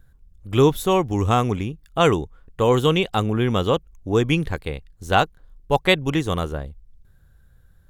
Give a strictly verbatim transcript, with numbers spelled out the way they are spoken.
গ্লভছৰ বুঢ়া আঙুলি আৰু তৰ্জনী আঙুলিৰ মাজত ৱেবিং থাকে, যাক পকেট বুলি জনা যায়।